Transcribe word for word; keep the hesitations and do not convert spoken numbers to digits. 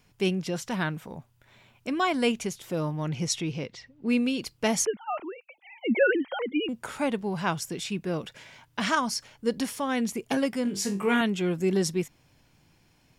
being just a handful. In my latest film on History Hit, we meet Bess incredible house that she built, a house that defines the elegance and grandeur of the Elizabethan.